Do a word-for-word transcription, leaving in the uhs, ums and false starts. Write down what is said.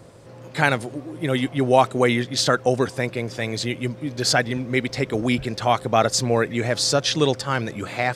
kind of, you know, you, you walk away, you, you start overthinking things, you, you decide you maybe take a week and talk about it some more. You have such little time that you have